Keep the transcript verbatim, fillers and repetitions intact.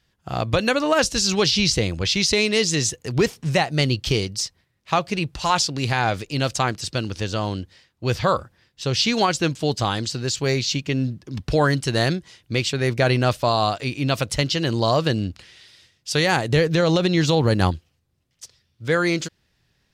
Uh, but nevertheless, this is what she's saying. What she's saying is, is with that many kids, how could he possibly have enough time to spend with his own, with her? So she wants them full time, so this way she can pour into them, make sure they've got enough uh, enough attention and love. And so, yeah, they're they're eleven years old right now. Very interesting.